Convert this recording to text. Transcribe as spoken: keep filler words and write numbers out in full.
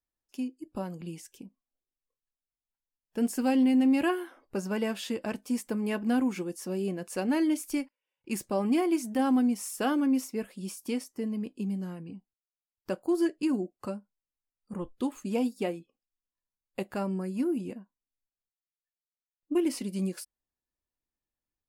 и по-английски. Танцевальные номера, позволявшие артистам не обнаруживать своей национальности, исполнялись дамами с самыми сверхъестественными именами. Такуза Иукка, Рутуф Яй-Яй, Экамма Юйя. Были среди них